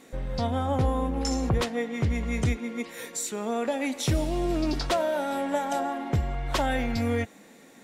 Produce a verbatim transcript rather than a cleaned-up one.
Giờ đây chúng ta là hai người.